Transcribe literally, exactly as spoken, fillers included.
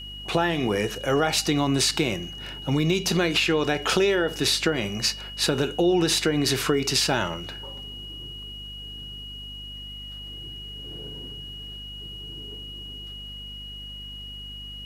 playing with are resting on the skin, and we need to make sure they're clear of the strings so that all the strings are free to sound.